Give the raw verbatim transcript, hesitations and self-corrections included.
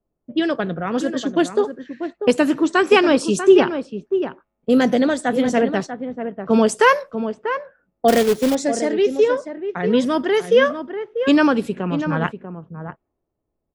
cuando aprobamos el presupuesto, esta circunstancia esta no existía. No existía. Y mantenemos estaciones, y mantenemos abiertas, estaciones abiertas como están, como están, o reducimos el, o reducimos servicio, el servicio al mismo precio, al mismo precio y no modificamos, y no nada. modificamos nada.